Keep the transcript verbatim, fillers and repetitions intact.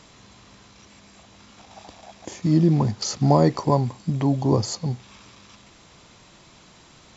фильмы с майклом дугласом